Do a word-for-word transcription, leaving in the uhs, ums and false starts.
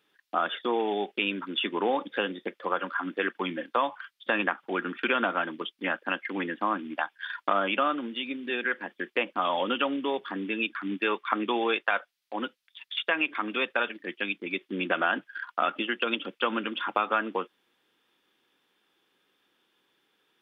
어, 시도 게임 방식으로 이 차 전지 섹터가 좀 강세를 보이면서 시장의 낙폭을 좀 줄여나가는 모습이 나타나주고 있는 상황입니다. 어, 이런 움직임들을 봤을 때 어, 어느 정도 반등이 강도, 강도에 따라 어느 시장의 강도에 따라 좀 결정이 되겠습니다만 어, 기술적인 저점은 좀 잡아간 것.